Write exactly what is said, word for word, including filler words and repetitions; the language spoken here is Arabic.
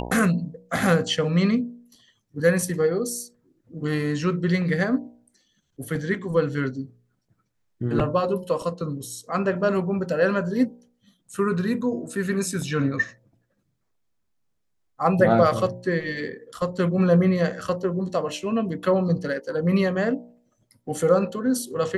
تشاوميني وداني سيبايوس وجود بيلينجهام وفيدريكو فالفيردي. مم. الاربعه دول بتوع خط النص. عندك بقى الهجوم بتاع ريال مدريد، في رودريجو وفي فينيسيوس جونيور. عندك معاك بقى اه خط خط هجوم لامين يا- خط الهجوم بتاع برشلونه بيتكون من ثلاثه: لامين يامال وفيران توريس ورافينيا